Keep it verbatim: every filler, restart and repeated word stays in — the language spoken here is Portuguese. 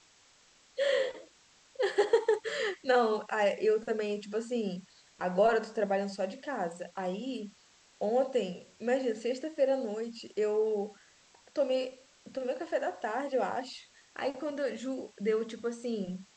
Não, ah, eu também, tipo assim, agora eu tô trabalhando só de casa. Aí, ontem, imagina, sexta-feira à noite, eu tomei, tomei café da tarde, eu acho. Aí quando eu ju, deu, tipo assim.